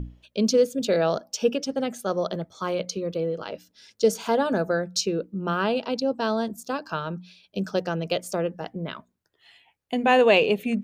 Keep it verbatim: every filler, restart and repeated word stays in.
into this material, take it to the next level, and apply it to your daily life. Just head on over to my ideal balance dot com and click on the Get Started button now. And by the way, if you